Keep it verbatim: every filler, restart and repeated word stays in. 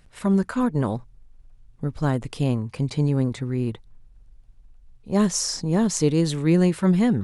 "From the cardinal," replied the king, continuing to read. "Yes, yes, it is really from him.